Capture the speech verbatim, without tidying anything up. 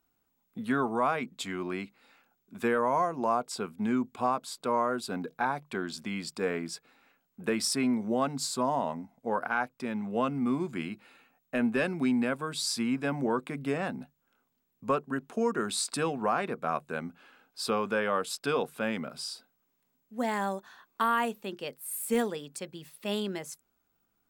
You're right, Julie. There are lots of new pop stars and actors these days. They sing one song or act in one movie, and then we never see them work again. But reporters still write about them, so they are still famous. Well, I think it's silly to be famous